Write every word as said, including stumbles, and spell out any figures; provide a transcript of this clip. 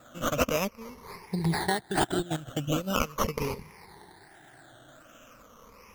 verstärken, um die fortbestehenden Probleme anzugehen.